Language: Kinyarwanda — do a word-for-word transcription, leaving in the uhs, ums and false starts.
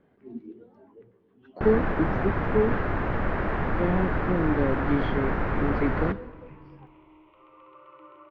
ko ifuku yarandagije inziga